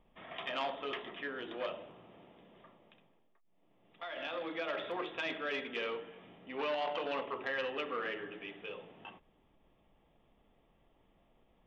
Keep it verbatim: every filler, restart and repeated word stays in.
and also secure as well. All right, now that we've got our source tank ready to go, you will also want to prepare the liberator to be filled.